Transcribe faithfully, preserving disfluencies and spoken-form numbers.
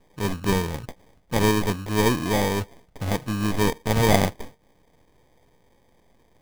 was brilliant, but it was a great way to help the user interact